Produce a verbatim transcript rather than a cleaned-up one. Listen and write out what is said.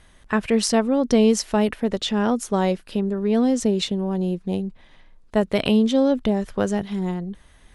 After several days' fight for the child's life came the realization one evening that the angel of death was at hand.